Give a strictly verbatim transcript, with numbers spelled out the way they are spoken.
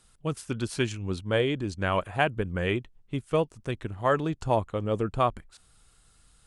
Once the decision was made, as now it had been made, he felt that they could hardly talk on other topics.